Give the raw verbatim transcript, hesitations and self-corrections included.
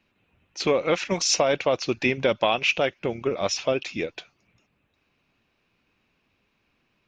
Zur Öffnungszeit war zudem der Bahnsteig dunkel asphaltiert.